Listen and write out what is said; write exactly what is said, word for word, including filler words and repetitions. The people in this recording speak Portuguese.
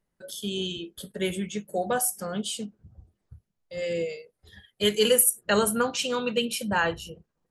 que, que prejudicou bastante. Eles, elas não tinham uma identidade.